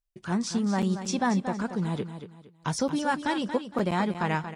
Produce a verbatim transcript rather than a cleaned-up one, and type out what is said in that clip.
関心は一番高くなる。遊びはかりごっこであるから、